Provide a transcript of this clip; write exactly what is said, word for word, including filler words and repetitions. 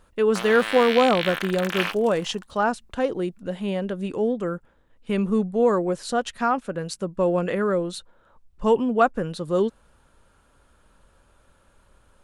It was therefore well that the younger boy should clasp tightly the hand of the older, him who bore with such confidence the bow and arrows, potent weapons of those